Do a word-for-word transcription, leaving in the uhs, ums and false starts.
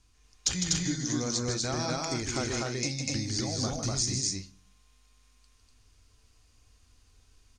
Tri vloaz bennak e c'hale ein bezan mar pezeze.